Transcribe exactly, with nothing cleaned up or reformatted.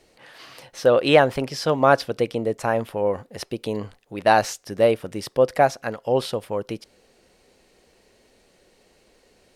So Ian, thank you so much for taking the time for speaking with us today for this podcast and also for teaching.